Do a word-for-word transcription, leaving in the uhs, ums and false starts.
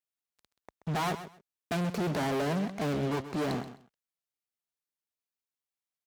Baht, N T dollar, and rupiah.